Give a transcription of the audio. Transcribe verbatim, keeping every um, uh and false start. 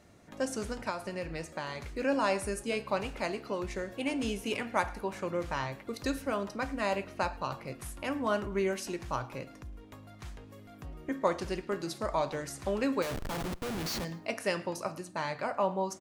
The Susan Calston Hermes bag utilizes the iconic Kelly closure in an easy and practical shoulder bag with two front magnetic flap pockets and one rear slip pocket. Reportedly produced for others only with carbon permission, examples of this bag are almost